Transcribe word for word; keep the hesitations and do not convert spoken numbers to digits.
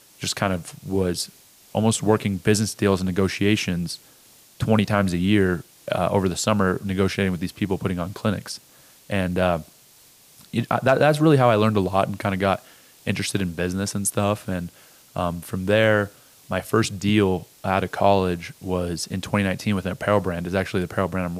just kind of was almost working business deals and negotiations twenty times a year uh, over the summer, negotiating with these people, putting on clinics. And uh, it, that, that's really how I learned a lot and kind of got interested in business and stuff. And um, from there, my first deal out of college was in twenty nineteen with an apparel brand. It's actually the apparel brand I'm